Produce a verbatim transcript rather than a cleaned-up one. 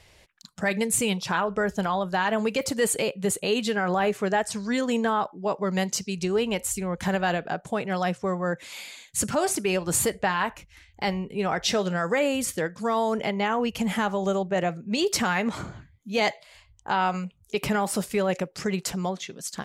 pregnancy and childbirth and all of that. And we get to this this age in our life where that's really not what we're meant to be doing. It's, you know, we're kind of at a, a point in our life where we're supposed to be able to sit back and, you know, our children are raised, they're grown, and now we can have a little bit of me time, yet um, it can also feel like a pretty tumultuous time.